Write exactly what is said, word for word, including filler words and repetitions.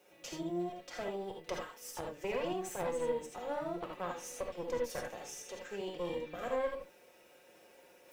Teeny tiny dots of varying sizes all across the painted surface to create a modern